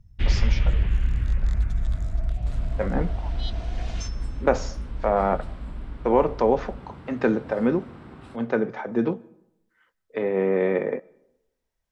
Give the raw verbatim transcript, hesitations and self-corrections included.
بس مش حلو. تمام. بس فاختبار التوافق انت اللي بتعمله وانت اللي بتحدده. آه،